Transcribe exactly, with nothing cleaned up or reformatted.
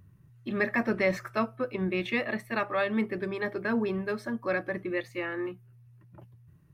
Il mercato desktop, invece, resterà probabilmente dominato da Windows ancora per diversi anni.